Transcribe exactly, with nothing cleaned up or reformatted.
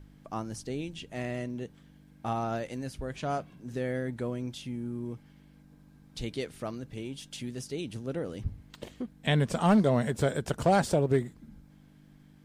on the stage, and uh, in this workshop, they're going to take it from the page to the stage, literally. And it's ongoing. It's a it's a class that'll be